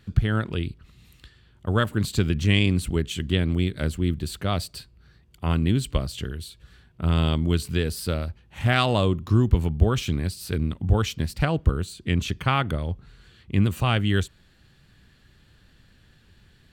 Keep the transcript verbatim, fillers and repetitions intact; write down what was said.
apparently a reference to the Janes, which again, we as we've discussed on Newsbusters, um, was this uh, hallowed group of abortionists and abortionist helpers in Chicago in the five years